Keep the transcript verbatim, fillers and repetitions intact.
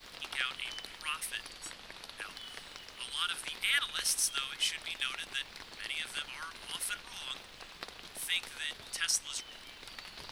out a profit. Now, a lot of the analysts, though it should be noted that many of them are often wrong, think that Tesla's